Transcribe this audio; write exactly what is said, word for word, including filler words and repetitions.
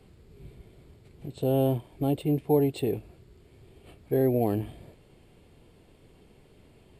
It's uh, nineteen forty-two. Very worn.